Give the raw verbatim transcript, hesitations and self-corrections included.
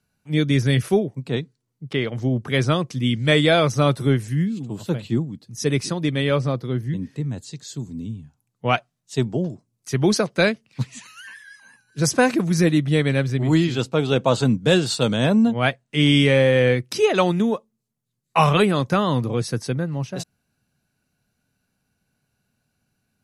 Venir des infos. OK. OK, on vous présente les meilleures entrevues. Je trouve enfin, ça cute. Une sélection des meilleures entrevues. Une thématique souvenir. Ouais. C'est beau. C'est beau, certain. J'espère que vous allez bien, mesdames et messieurs. Oui, j'espère que vous avez passé une belle semaine. Ouais. Et euh, qui allons-nous réentendre cette semaine, mon cher?